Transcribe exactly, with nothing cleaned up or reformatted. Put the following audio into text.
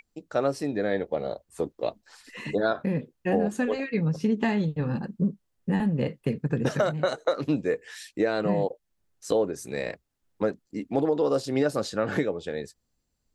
悲しんでないのかな。そっか。いや、うん、あのそれよりも知りたいのはなんでっていうことでしょうね。なんで、いや、あの、うん、そうですね。まあ、もともと私、皆さん知らないかもしれないです。